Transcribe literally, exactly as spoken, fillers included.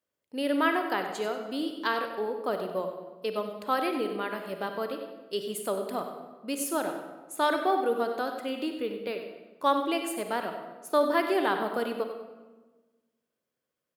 ନିର୍ମାଣ କାର୍ଯ୍ୟ ବି ଆର୍ ଓ କରିବ ଏବଂ ଥରେ ନିର୍ମାଣ ହେବା ପରେ ଏହି ସୌଧ ବିଶ୍ୱର ସର୍ବବୃହତ ଥ୍ରୀ ଡି ପ୍ରିଣ୍ଟେଡ୍ କମ୍ପ୍ଲେକ୍ସ ହେବାର ସୌଭାଗ୍ୟ ଲାଭ କରିବ ।